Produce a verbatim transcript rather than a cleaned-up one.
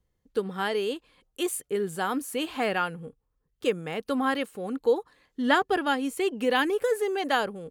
تمہارے اس الزام سے حیران ہوں کہ میں تمہارے فون کو لاپرواہی سے گرانے کا ذمہ دار ہوں۔